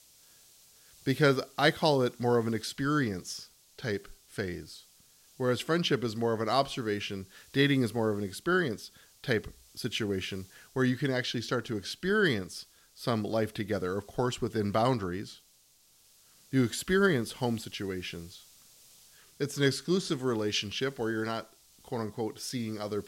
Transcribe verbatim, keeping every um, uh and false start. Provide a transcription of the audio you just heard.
Because I call it more of an experience type phase. Whereas friendship is more of an observation. Dating is more of an experience type situation where you can actually start to experience some life together, of course, within boundaries. You experience home situations. It's an exclusive relationship where you're not, quote unquote, seeing other